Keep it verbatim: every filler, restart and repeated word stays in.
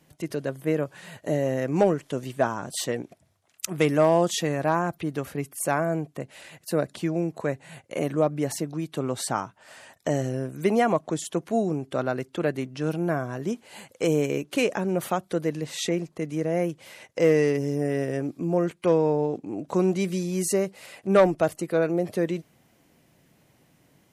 davvero eh, molto vivace, veloce, rapido, frizzante, insomma chiunque eh, lo abbia seguito lo sa. Eh, veniamo a questo punto alla lettura dei giornali eh, che hanno fatto delle scelte, direi, eh, molto condivise, non particolarmente originali.